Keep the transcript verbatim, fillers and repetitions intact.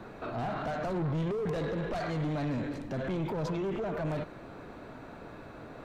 ha? Tak tahu bila dan tempatnya di mana, tapi engkau sendiri pun akan mati.